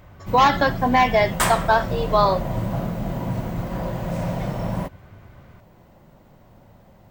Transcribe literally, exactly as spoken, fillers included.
Squadron Commander Douglas Evil.